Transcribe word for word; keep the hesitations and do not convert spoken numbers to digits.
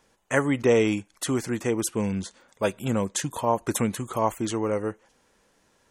every day, two or three tablespoons, like, you know, two coffee between two coffees or whatever.